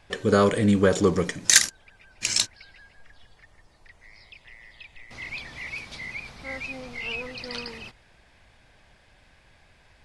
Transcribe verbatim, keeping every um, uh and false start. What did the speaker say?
without any wet lubricant. Okay, I'm going.